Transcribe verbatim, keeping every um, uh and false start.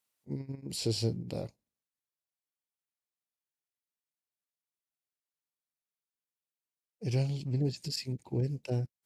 Mm, sesenta. Era en mil novecientos cincuenta.